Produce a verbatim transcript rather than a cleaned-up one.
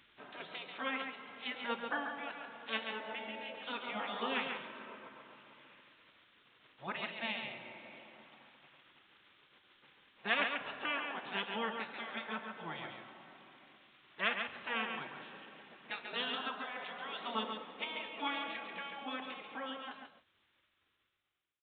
to see Christ in the purpose and the meaning of your life. What do you think? That's the sandwich that Mark is serving up for you. That's the sandwich. Because now that we're in Jerusalem, he's going to do what he promised.